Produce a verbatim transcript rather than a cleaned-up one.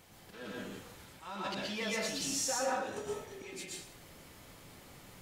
On the P S P seven, it's